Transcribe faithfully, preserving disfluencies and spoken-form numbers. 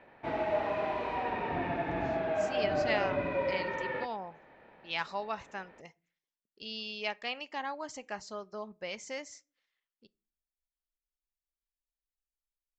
Sí, o sea, el tipo viajó bastante. Y acá en Nicaragua se casó dos veces.